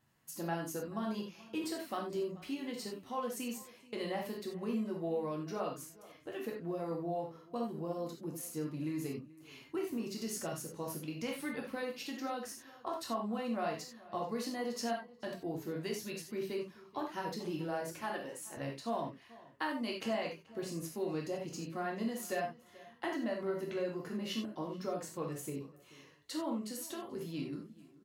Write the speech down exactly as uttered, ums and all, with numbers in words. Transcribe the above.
amounts of money into funding punitive policies in an effort to win the war on drugs. But if it were a war, well, the world would still be losing. With me to discuss a possibly different approach to drugs are Tom Wainwright, our Britain editor and author of this week's briefing on how to legalise cannabis. Hello, Tom. And Nick Clegg, Britain's former Deputy Prime Minister and a member of the Global Commission on Drugs Policy. Tom, to start with you,